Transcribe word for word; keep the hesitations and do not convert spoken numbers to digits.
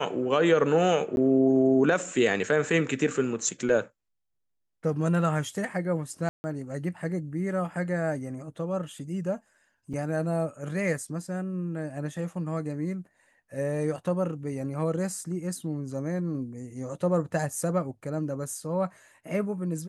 وغير نوع ولف يعني، فاهم، فهم كتير في الموتوسيكلات. طب ما انا لو هشتري حاجه مستعمل يبقى اجيب حاجه كبيره وحاجه يعني يعتبر شديده. يعني انا الريس مثلا انا شايفه ان هو جميل. آه، يعتبر ب- يعني هو الريس ليه اسمه من زمان، يعتبر بتاع السبق والكلام ده، بس هو عيبه بالنسبه